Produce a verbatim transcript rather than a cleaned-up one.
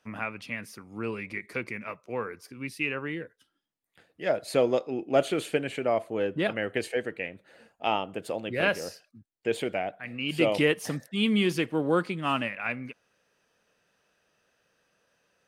have a chance to really get cooking upwards, because we see it every year. Yeah, so l- let's just finish it off with yeah. America's favorite game. Um, that's only yes. played here. This or that. I need so, to get some theme music. We're working on it. I'm